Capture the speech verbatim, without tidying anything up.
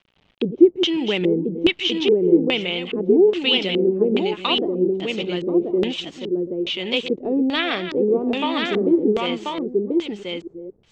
Egyptian women, Egyptian women had more freedom than other women civilizations. They could own land and run farms and businesses.